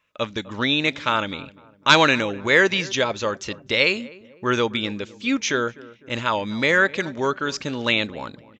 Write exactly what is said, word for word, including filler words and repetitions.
of the green economy. I want to know where these jobs are today, where they'll be in the future, and how American workers can land one.